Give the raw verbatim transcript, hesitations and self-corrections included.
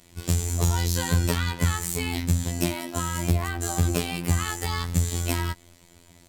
Больше на такси не поеду никогда. Я